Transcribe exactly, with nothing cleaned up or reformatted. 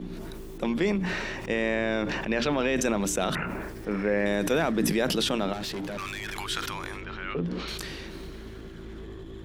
אתה מבין? אני עכשיו מראה את זה למסך, ואתה יודע, בטביעת לשון הרע שהייתה נגד גרושתו, אין בחיות.